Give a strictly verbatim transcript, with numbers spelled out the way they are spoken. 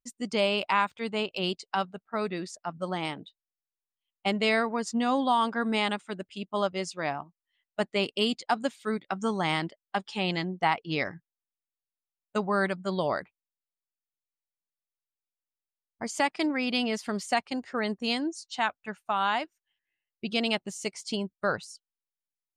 is the day after they ate of the produce of the land. And there was no longer manna for the people of Israel, but they ate of the fruit of the land of Canaan that year. The word of the Lord. Our second reading is from Second Corinthians chapter five, beginning at the sixteenth verse.